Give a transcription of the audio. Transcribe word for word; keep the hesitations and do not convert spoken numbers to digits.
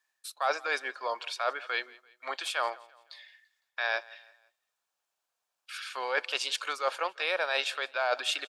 quase dois mil quilômetros, sabe? Foi muito chão. É, foi porque a gente cruzou a fronteira, né? A gente foi da, do Chile